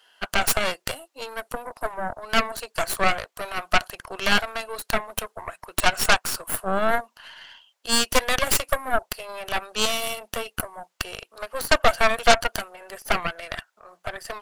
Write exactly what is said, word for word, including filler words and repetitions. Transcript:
una taza de té y me pongo como una música suave. Bueno, en particular me gusta mucho como escuchar saxofón y tenerlo así como que en el ambiente y como que me gusta pasar el rato también de esta manera. Me parece